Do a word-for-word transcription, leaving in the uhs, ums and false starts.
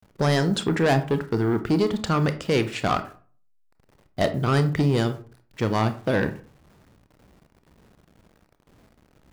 Plans were drafted for the repeated atomic cave shot at nine p m July third.